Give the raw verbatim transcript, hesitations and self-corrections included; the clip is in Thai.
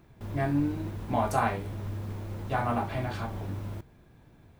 งั้นหมอจ่ายยานอนหลับให้นะครับผม